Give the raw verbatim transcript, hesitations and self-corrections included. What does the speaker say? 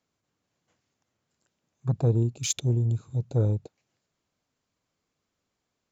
батарейки что ли не хватает